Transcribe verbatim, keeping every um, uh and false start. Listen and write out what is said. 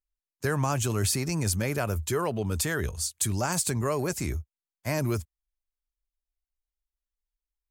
Their modular seating is made out of durable materials to last and grow with you. And with